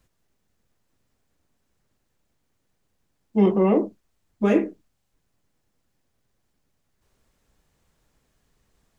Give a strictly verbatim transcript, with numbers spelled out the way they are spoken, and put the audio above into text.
Mhm. Oui.